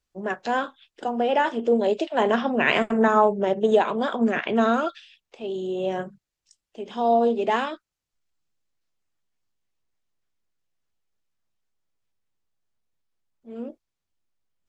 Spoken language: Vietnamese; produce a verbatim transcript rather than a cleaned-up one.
mặt á, con bé đó thì tôi nghĩ chắc là nó không ngại ông đâu, mà bây giờ ông nói ông ngại nó thì thì thôi vậy đó. Ừ.